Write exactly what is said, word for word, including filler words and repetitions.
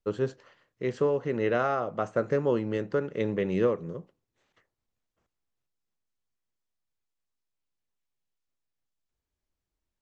Entonces, eso genera bastante movimiento en, en Benidorm, ¿no?